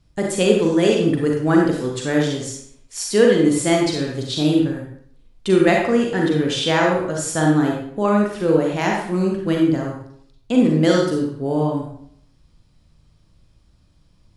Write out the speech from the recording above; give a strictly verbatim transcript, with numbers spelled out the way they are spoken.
A table laden with wonderful treasures stood in the center of the chamber, directly under a shower of sunlight pouring through a half-ruined window in the mildewed wall.